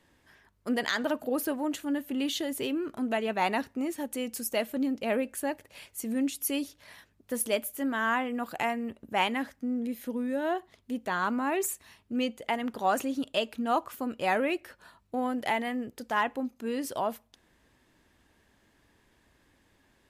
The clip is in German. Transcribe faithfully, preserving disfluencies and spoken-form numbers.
Und ein anderer großer Wunsch von der Felicia ist eben, und weil ja Weihnachten ist, hat sie zu Stephanie und Eric gesagt, sie wünscht sich das letzte Mal noch ein Weihnachten wie früher, wie damals, mit einem grauslichen Eggnog vom Eric und einen total pompös auf